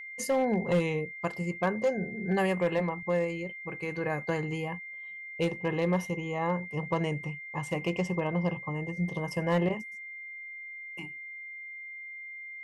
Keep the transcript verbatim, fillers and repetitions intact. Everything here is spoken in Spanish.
Es un eh, participante, no había problema, puede ir porque dura todo el día. El problema sería que un ponente, o sea que hay que asegurarnos de los ponentes internacionales. Sí.